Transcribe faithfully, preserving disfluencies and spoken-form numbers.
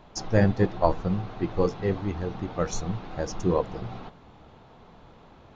It's planted often because every healthy person has two of them.